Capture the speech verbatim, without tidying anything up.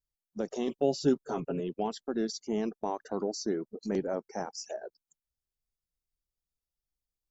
The Campbell Soup Company once produced canned mock turtle soup made of calf's head.